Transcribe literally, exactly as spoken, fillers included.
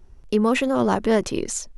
Emotional liabilities.